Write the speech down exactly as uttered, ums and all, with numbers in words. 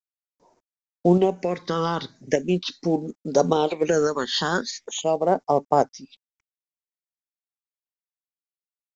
Una porta d'arc de mig punt de marbre de Baixàs s'obre al pati.